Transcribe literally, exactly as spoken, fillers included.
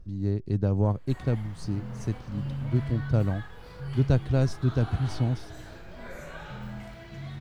billets et d'avoir éclaboussé cette ligue de ton talent, de ta classe, de ta puissance.